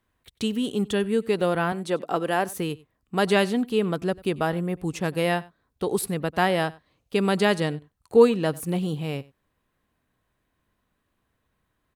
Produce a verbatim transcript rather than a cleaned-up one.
T V interview کے دوران جب ابرار سے مجاجن کے مطلب کے بارے میں پوچھا گیا تو اس نے بتایا کہ مجاجن کوئی لفظ نہیں ہے ۔